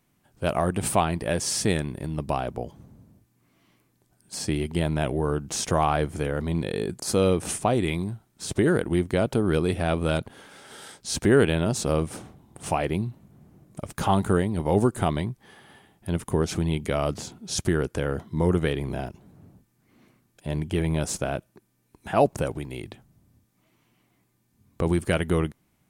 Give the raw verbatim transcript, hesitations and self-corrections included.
that are defined as sin in the Bible. See, again, that word strive there. I mean, it's a fighting spirit. We've got to really have that spirit in us of fighting, of conquering, of overcoming. And, of course, we need God's Spirit there motivating that and giving us that help that we need. But we've got to go to